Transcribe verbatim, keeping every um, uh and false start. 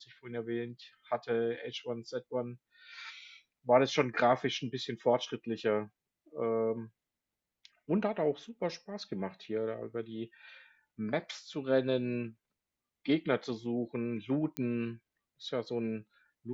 was ich vorhin erwähnt hatte, H eins Z eins, war das schon grafisch ein bisschen fortschrittlicher. Ähm, und hat auch super Spaß gemacht, hier da über die Maps zu rennen, Gegner zu suchen, looten. Ist ja so ein